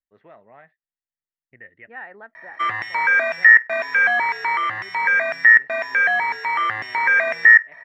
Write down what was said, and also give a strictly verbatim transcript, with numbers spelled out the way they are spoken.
as well, right? He did, yep. Yeah, I left that.